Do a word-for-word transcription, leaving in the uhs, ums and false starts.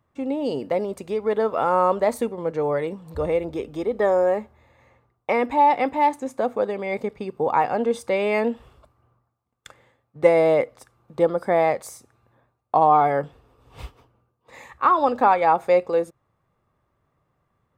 you need. They need to get rid of um that supermajority. Go ahead and get get it done, and pass and pass this stuff for the American people. I understand that Democrats are, I don't want to call y'all feckless.